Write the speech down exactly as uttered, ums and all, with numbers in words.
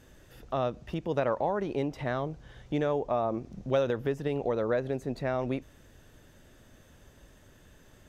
Uh, people that are already in town, you know, um, whether they're visiting or they're residents in town, we